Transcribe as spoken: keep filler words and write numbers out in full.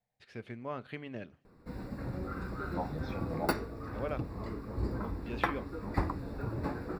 Est-ce que ça fait de moi un criminel? Non, bien sûr que non. Voilà. Donc, bien sûr.